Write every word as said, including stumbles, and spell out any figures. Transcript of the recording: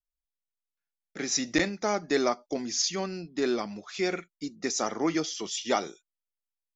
Presidenta de la Comisión de la Mujer y Desarrollo Social.